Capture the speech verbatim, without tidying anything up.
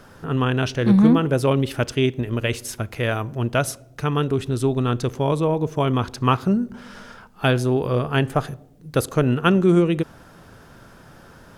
an meiner Stelle mhm. kümmern, wer soll mich vertreten im Rechtsverkehr. Und das kann man durch eine sogenannte Vorsorgevollmacht machen. Also äh, einfach, das können Angehörige